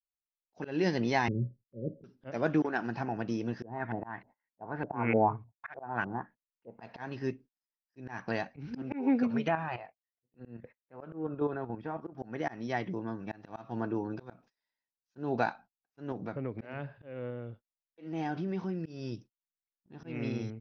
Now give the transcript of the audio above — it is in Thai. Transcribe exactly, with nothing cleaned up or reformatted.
คนละเรื่องกับนิยายนะแต่ว่าแต่ว่าดูน่ะมันทำออกมาดีมันคือให้อภัยได้แต่ว่า Star อืม Wars ภาคหลังๆอะเจ็ด แปด เก้านี่คือคือหนักเลยอะมันดูเกือบไม่ได้อะอืมแต่ว่า Dune Dune อะผมชอบคือผมไม่ได้อ่านนิยาย Dune มาเหมือนกันแต่ว่าพอมาดูมันก็แบบสนุกอะสนุกแบบเป็นสนุกนะ เออ เป็นแนวที่ไม่ค่อยมีไม่ค่อยอืมีม